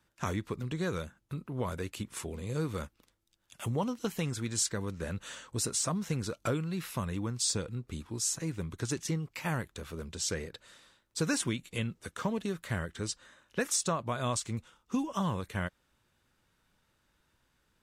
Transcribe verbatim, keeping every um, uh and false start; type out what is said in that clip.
how you put them together, and why they keep falling over. And one of the things we discovered then was that some things are only funny when certain people say them, because it's in character for them to say it. So this week, in The Comedy of Characters, let's start by asking, who are the characters?